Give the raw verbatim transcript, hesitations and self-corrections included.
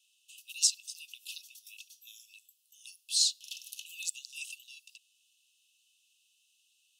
It isn't claimed or copyrighted owned loops known as the Latham loop.